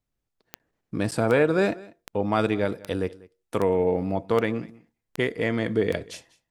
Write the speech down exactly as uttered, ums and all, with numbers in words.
Mesa verde o Madrigal Electromotor en G M B H.